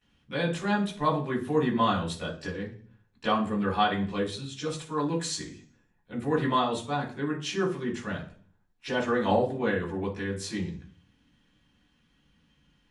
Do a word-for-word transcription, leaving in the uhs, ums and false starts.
They had tramped probably forty miles that day, down from their hiding places just for a look-see, and forty miles back they would cheerfully tramp, chattering all the way over what they had seen.